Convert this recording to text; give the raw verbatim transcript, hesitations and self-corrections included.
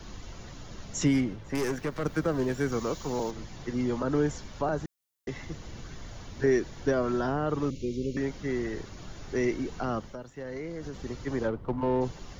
Sí, sí, es que aparte también es eso, ¿no? Como el idioma no es fácil de, de hablarlo, entonces uno tiene que eh, y adaptarse a ellos, tiene que mirar cómo